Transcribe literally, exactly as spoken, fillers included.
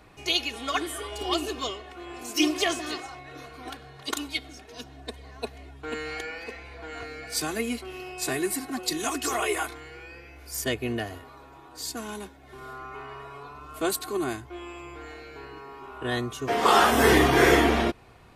Take it's not possible. It's injustice. Injustice. साला ये silencer इतना चिल्ला क्यों रहा है यार? Second आया. साला. First कौन आया? Rancho.